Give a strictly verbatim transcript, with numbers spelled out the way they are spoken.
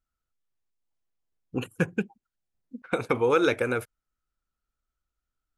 انا بقول لك انا